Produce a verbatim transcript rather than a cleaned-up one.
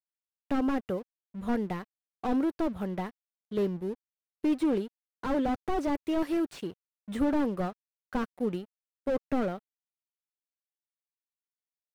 tomato, ଭଣ୍ଡା, ଅମୃତଭଣ୍ଡା, ଲେମ୍ବୁ, ପିଜୁଳି ଆଉ ଲତା ଜାତୀୟ ହେଉଛି ଝୁଡ଼ଙ୍ଗ, କାକୁଡ଼ି, ପୋଟଳ,